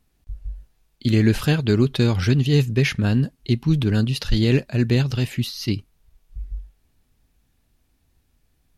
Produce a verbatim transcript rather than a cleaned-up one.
Il est le frère de l'auteure Geneviève Bechmann, épouse de l'industriel Albert Dreyfus-Sée.